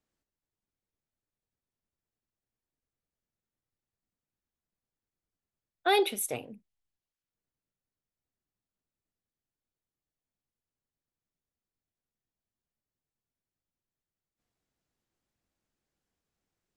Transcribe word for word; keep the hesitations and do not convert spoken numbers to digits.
Oh, interesting.